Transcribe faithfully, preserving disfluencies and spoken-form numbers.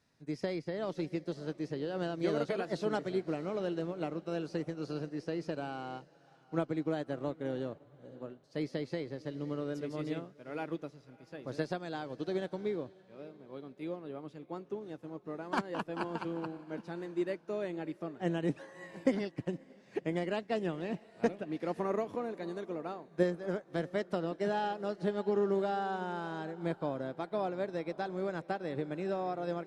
seiscientos sesenta y seis, ¿eh? O seiscientos sesenta y seis. Yo ya me da miedo. Yo creo que eso es una película, ¿no? Lo del la ruta del seiscientos sesenta y seis era una película de terror, creo yo. Eh, seiscientos sesenta y seis es el número del sí, demonio. Sí, sí, pero es la ruta sesenta y seis. Pues ¿eh? Esa me la hago. ¿Tú te vienes conmigo? Yo me voy contigo, nos llevamos el Quantum y hacemos programa y hacemos un merchan en directo en Arizona. En Arizona. en, el ca... en el Gran Cañón, ¿eh? Claro, micrófono rojo en el Cañón del Colorado. Desde... Perfecto, no queda, no se me ocurre un lugar mejor. Paco Valverde, ¿qué tal? Muy buenas tardes. Bienvenido a Radio Marca.